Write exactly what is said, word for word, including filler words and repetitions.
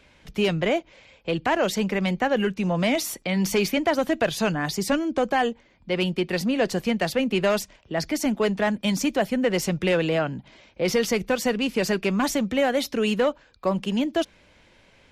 septiembre, el paro se ha incrementado el último mes en seiscientas doce personas y son un total de veintitrés mil ochocientas veintidós las que se encuentran en situación de desempleo en León. Es el sector servicios el que más empleo ha destruido, con quinientos...